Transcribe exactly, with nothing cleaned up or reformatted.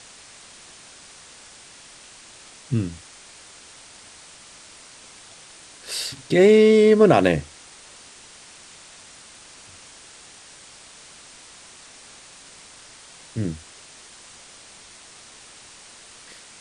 음. 게임은 안 해. 음.